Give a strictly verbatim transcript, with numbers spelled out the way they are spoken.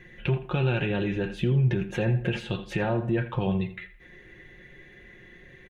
Tucca la realisaziun dil center social diaconic.